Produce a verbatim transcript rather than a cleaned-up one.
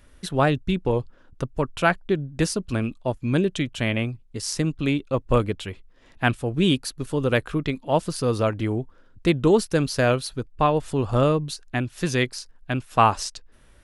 These wild people, the protracted discipline of military training is simply a purgatory. And for weeks before the recruiting officers are due, they dose themselves with powerful herbs and physics and fast.